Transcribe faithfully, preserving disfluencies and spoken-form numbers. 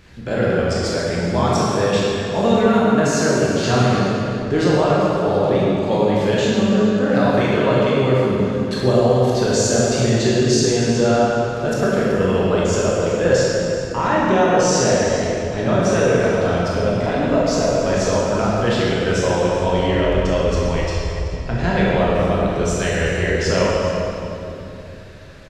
Better than I was expecting. Lots of fish, although they're not necessarily giant. There's a lot of quality, quality fish, and they're, they're healthy. They're like anywhere from twelve to seventeen inches, and uh, that's perfect for a little light setup like this. I gotta say, I know I've said it a couple times, but I'm kind of upset with myself for not fishing with this all, all year up until this point. I'm having a lot of fun with this thing right here, so